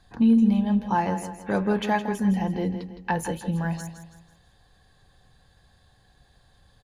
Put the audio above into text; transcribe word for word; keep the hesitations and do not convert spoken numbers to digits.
company's name implies, RoboTrack was intended as a humorous